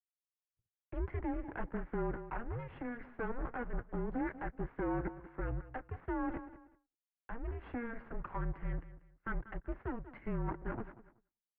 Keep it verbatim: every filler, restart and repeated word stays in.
In today's episode, I'm going to share some of an older episode from episode... I'm going to share some content from episode two that was